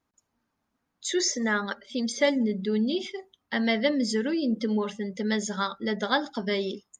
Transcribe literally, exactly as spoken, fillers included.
tussna timsal n ddunit ama d amezruy n tmurt n tmazɣa ladɣa leqbayel